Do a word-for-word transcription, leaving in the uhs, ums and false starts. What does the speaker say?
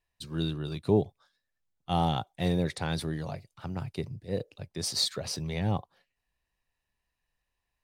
is really, really cool. Uh, and there's times where you're like, I'm not getting bit. Like, this is stressing me out.